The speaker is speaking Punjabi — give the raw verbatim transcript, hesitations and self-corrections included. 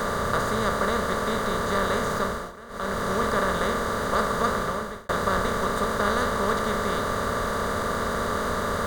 ਅਸੀਂ ਆਪਣੇ ਵਿੱਤੀ ਟੀਚਿਆਂ ਲਈ ਸੰਪੂਰਨ ਅਨੁਕੂਲ ਕਰਨ ਲਈ ਵੱਖ ਵੱਖ ਲੋਨ ਵਿਕਲਪਾਂ ਦੀ ਉਤਸੁਕਤਾ ਨਾਲ ਖੋਜ ਕੀਤੀ।